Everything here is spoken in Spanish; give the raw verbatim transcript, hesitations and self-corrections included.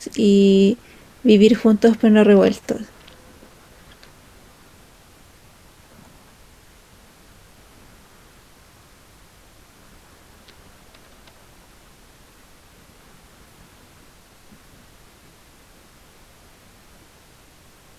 y vivir juntos pero no revueltos.